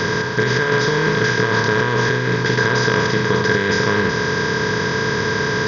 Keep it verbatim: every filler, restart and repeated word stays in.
Besatzung sprach daraufhin Picasso auf die Porträts an.